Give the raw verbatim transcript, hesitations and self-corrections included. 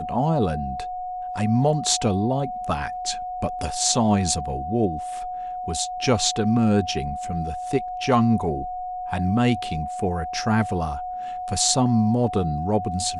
Island. A monster like that, but the size of a wolf, was just emerging from the thick jungle and making for a traveller for some modern Robinson